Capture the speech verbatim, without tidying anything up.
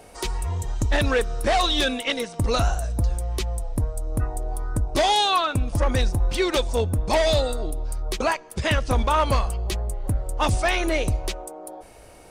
and rebellion in his blood. Born from his beautiful, bold Black Panther mama, Afeni.